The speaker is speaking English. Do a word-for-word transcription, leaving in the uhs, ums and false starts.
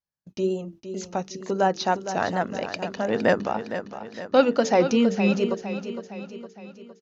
day in this particular chapter, and I'm like, I can't remember. Not because I didn't read it, but